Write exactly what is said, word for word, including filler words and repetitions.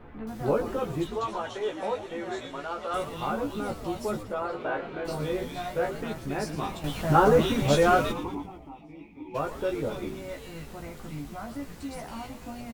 World cup જીતવા માટે hot favourite મનાતા ભારતના સુપરસ્ટાર બેટ્સમેનોએ પ્રેક્ટિસ મેચમાં નાલેથી ભર્યા વાત કરી હતી.